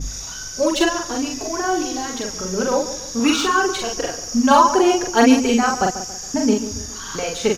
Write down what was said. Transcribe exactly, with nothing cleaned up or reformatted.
ઊંચા અને કુણા લીલા જંગલોનો વિશાળ છત્ર નોકરેક અને તેના પત્નીને લે છે.